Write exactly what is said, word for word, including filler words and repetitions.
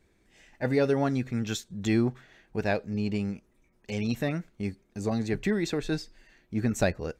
Every other one you can just do without needing anything. You, as long as you have two resources, you can cycle it.